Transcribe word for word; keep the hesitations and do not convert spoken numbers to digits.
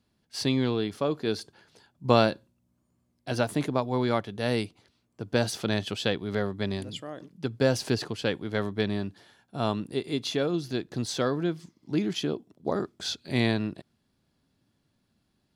singularly focused. But as I think about where we are today, the best financial shape we've ever been in. That's right. The best fiscal shape we've ever been in. Um, it, it shows that conservative leadership works. And